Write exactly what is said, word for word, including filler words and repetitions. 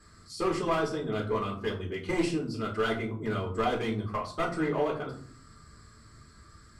socializing, they're not going on family vacations, they're not dragging, you know, driving across country, all that kind of